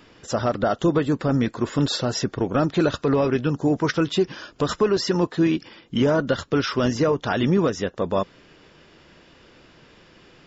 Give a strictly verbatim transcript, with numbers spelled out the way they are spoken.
سهار د اته بجو په میکروفون ساسي پروګرام کې لخپل اوریدونکو وپوښتل چې په خپل سیمو کې یا د خپل ښوونځي او تعلیمي وضعیت په باب